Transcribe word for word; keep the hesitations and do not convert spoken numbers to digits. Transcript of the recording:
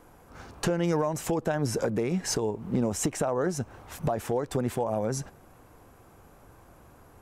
turning around four times a day, so you know six hours by four, twenty-four hours.